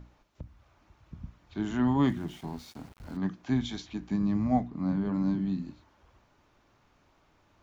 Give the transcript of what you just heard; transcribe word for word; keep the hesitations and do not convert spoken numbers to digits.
Ты же выключился. Электрический ты не мог, наверное, видеть.